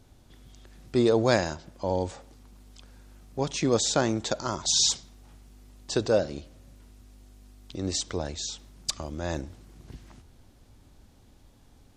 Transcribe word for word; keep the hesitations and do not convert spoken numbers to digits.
be aware of what you are saying to us today in this place. Amen.